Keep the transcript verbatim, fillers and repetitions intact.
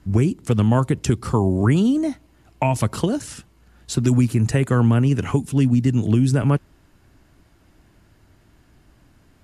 wait for the market to careen off a cliff so that we can take our money that hopefully we didn't lose that much?